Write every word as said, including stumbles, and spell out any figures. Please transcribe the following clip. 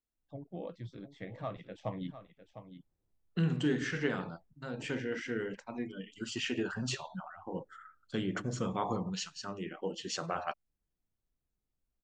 通过就是全靠你的创意。嗯，对，是这样的。那确实是它这个游戏设计的很巧妙，然后可以充分发挥我们的想象力，然后去想办法